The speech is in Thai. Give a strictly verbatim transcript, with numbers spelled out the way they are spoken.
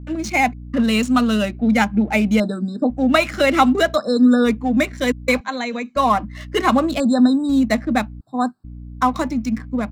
มึงแชร์ Pinterest มาเลย กูอยากดูไอเดียเดี๋ยวนี้ เพราะกูไม่เคยทำเพื่อตัวเองเลย กูไม่เคยเซฟอะไรไว้ก่อน คือถามว่ามีไอเดียไหม มี แต่คือแบบพอเอาเข้าจริง ๆ คือแบบ